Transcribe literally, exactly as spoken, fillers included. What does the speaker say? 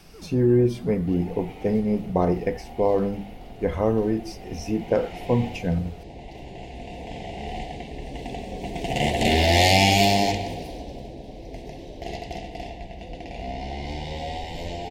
Theories may be obtained by exploring the Horowitz zeta function.